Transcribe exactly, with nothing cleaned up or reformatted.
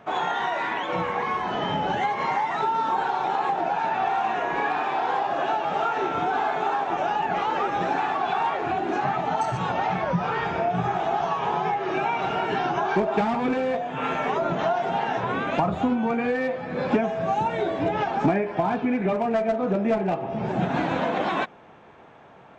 तो क्या बोले, परसों बोले कि मैं पांच मिनट गड़बड़ नहीं करता, जल्दी हट जाता।